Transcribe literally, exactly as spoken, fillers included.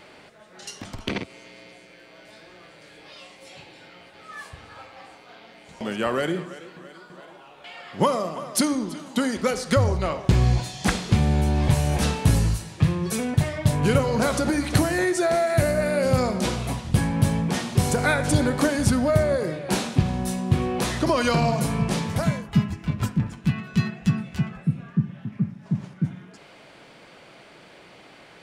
Y'all ready? One, two, three, let's go now. You don't have to be crazy to act in a crazy way. Come on, y'all. Hey.